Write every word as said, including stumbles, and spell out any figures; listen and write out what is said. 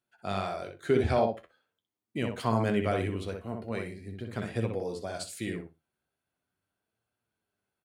uh, could help, you know, calm anybody who was like, oh boy, he kind of hittable his last few.